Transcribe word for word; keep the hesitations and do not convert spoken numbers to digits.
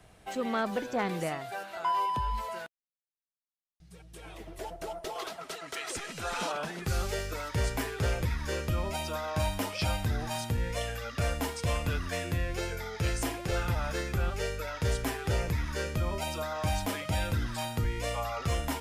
Cuma bercanda.